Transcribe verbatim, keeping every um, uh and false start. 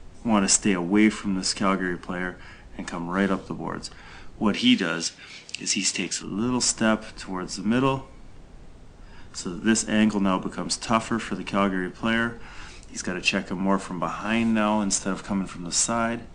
want to stay away from this Calgary player and come right up the boards. What he does is he takes a little step towards the middle, so that this angle now becomes tougher for the Calgary player. He's got to check him more from behind now instead of coming from the side.